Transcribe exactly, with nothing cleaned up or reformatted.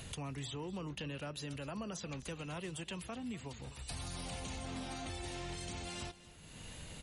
Toandro izao manotra ny araby izay mirahalahy manasana amin'ny tiavanary anjoitra amin'ny farany ny vaovao.